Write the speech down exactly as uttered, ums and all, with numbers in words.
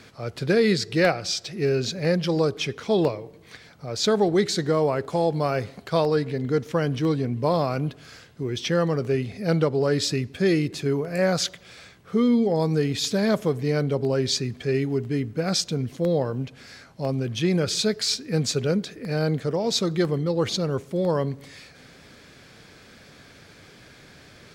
Uh, today's guest is Angela Ciccolo. Uh, several weeks ago, I called my colleague and good friend Julian Bond, who is chairman of the N double A C P, to ask who on the staff of the N double A C P would be best informed on the Jena six incident and could also give a Miller Center forum